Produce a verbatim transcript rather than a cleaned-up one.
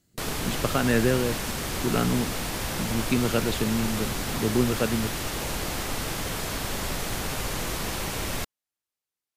משפחה נהדרת, כולנו דבוקים אחד לשני, מדברים אחד עם